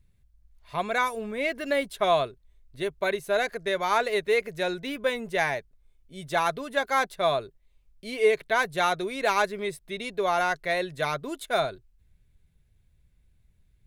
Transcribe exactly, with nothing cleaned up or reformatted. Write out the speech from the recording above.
हमरा उम्मेद नहि छल जे परिसरक देवाल एतेक जल्दी बनि जायत। ई जादू जकाँ छल! ई एकटा जादुई राजमिस्त्री द्वारा कयल जादू छल।